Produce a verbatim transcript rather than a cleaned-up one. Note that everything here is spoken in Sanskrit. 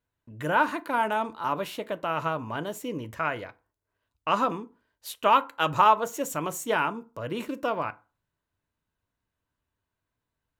ग्राहकाणाम् आवश्यकताः मनसि निधाय, अहं स्टाक् अभावस्य समस्यां परिहृतवान्।